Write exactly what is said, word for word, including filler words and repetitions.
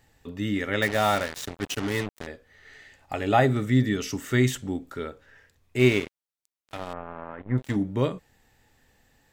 di relegare semplicemente alle live video su Facebook e uh, YouTube